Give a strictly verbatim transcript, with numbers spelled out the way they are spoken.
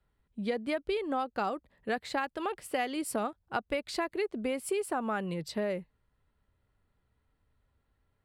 यद्यपि नॉकआउट रक्षात्मक शैलीसँ अपेक्षाकृत बेसी सामान्य छै।